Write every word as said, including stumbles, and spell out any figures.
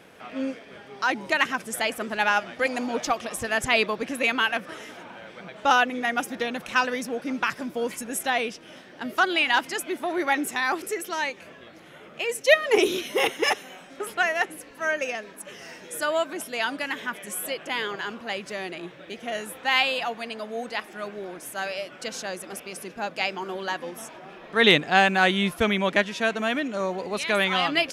I'm going to have to say something about bring them more chocolates to their table, because the amount of burning they must be doing of calories walking back and forth to the stage. And funnily enough, just before we went out, it's like, it's Jiminy. It's like, that's brilliant. So obviously I'm going to have to sit down and play Journey, because they are winning award after award. So it just shows it must be a superb game on all levels. Brilliant. And are you filming more Gadget Show at the moment, or what's yes, going on? I am